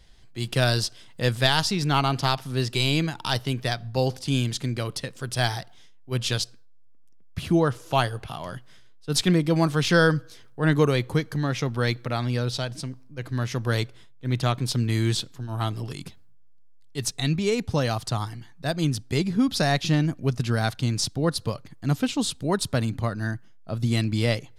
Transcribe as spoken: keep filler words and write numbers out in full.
Because if Vasi's not on top of his game, I think that both teams can go tit for tat with just pure firepower. So it's going to be a good one for sure. We're going to go to a quick commercial break, but on the other side of some, the commercial break, going to be talking some news from around the league. It's N B A playoff time. That means big hoops action with the DraftKings Sportsbook, an official sports betting partner of the N B A.